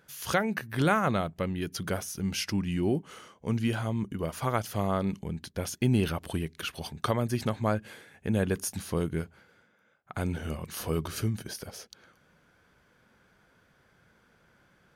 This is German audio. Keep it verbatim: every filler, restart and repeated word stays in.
Frank Glanert bei mir zu Gast im Studio und wir haben über Fahrradfahren und das Enera-Projekt gesprochen. Kann man sich nochmal in der letzten Folge anhören. Folge fünf ist das.